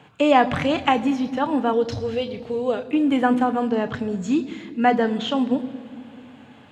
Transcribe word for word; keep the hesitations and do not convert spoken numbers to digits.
Et après, à dix-huit heures, on va retrouver du coup une des intervenantes de l'après-midi, Madame Chambon.